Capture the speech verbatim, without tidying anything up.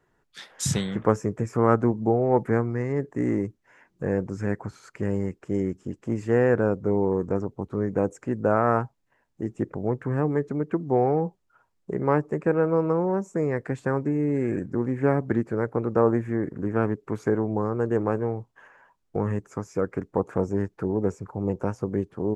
Sim, Tipo assim, tem seu lado bom, obviamente, é, dos recursos que, que, que, que gera, do, das oportunidades que dá. E, tipo, muito, realmente muito bom. E, mas tem querendo ou não, assim, a questão de, do livre-arbítrio, né? Quando dá o livre, livre-arbítrio pro ser humano, é demais um, uma rede social que ele pode fazer tudo, assim, comentar sobre tudo.